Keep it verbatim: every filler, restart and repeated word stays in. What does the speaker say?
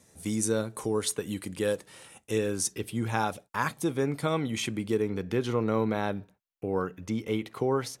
Visa course that you could get is if you have active income, you should be getting the Digital Nomad or D eight course.